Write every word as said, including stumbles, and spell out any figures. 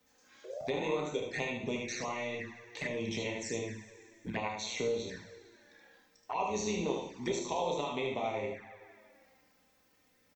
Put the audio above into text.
Then they went to the pen, Blake Treinen, Kenley Jansen, Max Scherzer. Obviously, you know, this call was not made by